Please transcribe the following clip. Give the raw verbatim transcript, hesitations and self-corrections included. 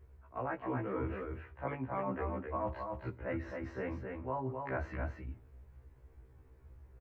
I like your nerve, coming bounding out to place, saying, well, Gussie,